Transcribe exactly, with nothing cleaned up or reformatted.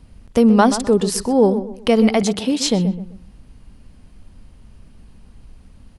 They must go to school, get an education.